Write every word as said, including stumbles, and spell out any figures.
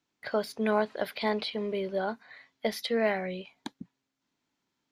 Coast north of Cantumbila Estuary.